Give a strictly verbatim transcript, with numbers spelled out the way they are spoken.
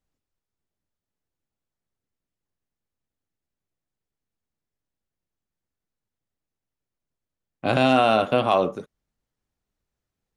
啊，很好的。